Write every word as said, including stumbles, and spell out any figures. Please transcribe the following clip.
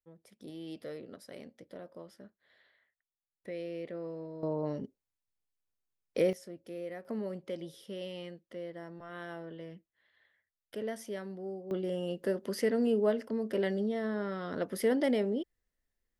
como chiquito, inocente y toda la cosa. Pero eso, y que era como inteligente, era amable, que le hacían bullying, y que pusieron igual como que la niña, la pusieron de enemiga.